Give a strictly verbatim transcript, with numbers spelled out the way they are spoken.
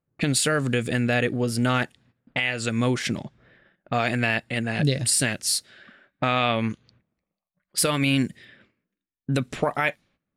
conservative in that it was not as emotional uh, in that in that yeah. sense. Um, so I mean, the pro- I,